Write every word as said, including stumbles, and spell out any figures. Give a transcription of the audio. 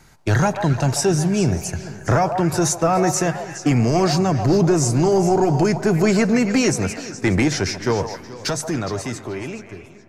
І раптом там все зміниться, раптом це станеться, і можна буде знову робити вигідний бізнес. Тим більше, що частина російської еліти